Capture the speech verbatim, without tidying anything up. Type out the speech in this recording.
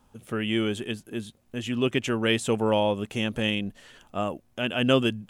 for you is, is, is as you look at your race overall, the campaign, uh, I, I know that